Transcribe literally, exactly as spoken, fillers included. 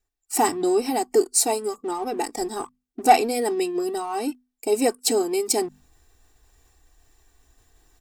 phản đối hay là tự xoay ngược nó về bản thân họ. Vậy nên là mình mới nói cái việc trở nên trần